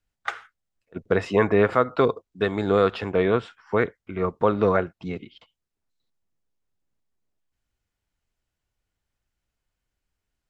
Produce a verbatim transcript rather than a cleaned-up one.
El presidente de facto de mil novecientos ochenta y dos fue Leopoldo Galtieri.